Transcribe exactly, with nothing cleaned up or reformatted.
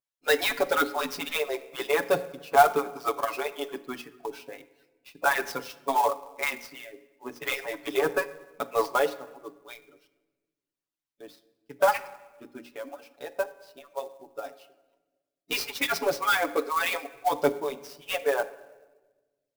На некоторых лотерейных билетах печатают изображение летучих мышей. Считается, что эти лотерейные билеты однозначно будут выигрышны. То есть Китай, летучая мышь, это символ удачи. И сейчас мы с вами поговорим о такой теме,